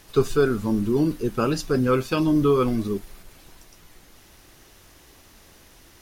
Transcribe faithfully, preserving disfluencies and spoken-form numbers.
Stoffel Vandoorne et par l'Espagnol Fernando Alonso.